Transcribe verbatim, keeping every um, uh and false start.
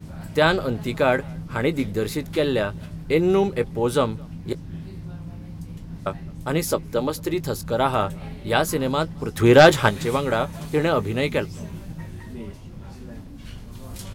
त्यान अंतिकाड हांणी दिग्दर्शीत केल्ल्या एन्नुम एप्पोझम आनी सप्तमस्त्री थस्कराहा ह्या सिनेमांत पृथ्वीराज हांचे वांगडा तिणें अभिनय केलो.